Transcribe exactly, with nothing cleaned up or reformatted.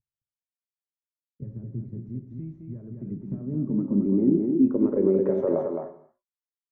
Els antics egipcis ja l'utilitzaven com a condiment i com a remei casolà.